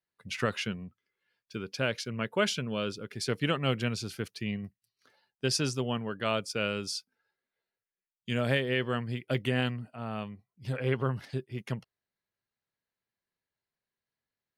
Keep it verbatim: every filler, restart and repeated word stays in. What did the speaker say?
construction to the text. And my question was, okay, so if you don't know Genesis fifteen, this is the one where God says, you know, hey, Abram, he, again, um, you know, Abram, he, he